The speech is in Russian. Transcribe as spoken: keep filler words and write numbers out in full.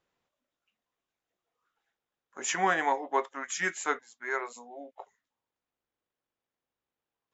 почему я не могу подключиться к сберзвуку